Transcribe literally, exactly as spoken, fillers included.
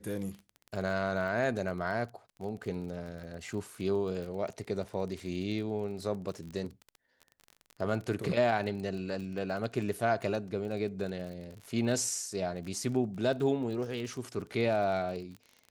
تاني. انا انا عاد انا معاكم ممكن آه، اشوف يو وقت كده فاضي فيه ونظبط الدنيا. كمان تركيا تقول يعني من ال ال الاماكن اللي فيها اكلات جميله جدا، يعني في ناس يعني بيسيبوا بلادهم ويروحوا يعيشوا في تركيا،